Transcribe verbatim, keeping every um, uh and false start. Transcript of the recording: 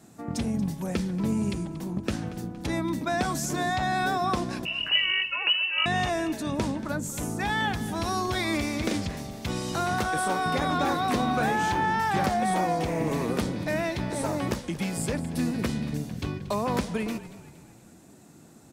Tempo é amigo, tempo é o céu, vento pra ser feliz. Eu só quero dar-te um beijo de amor e dizer-te obrigado.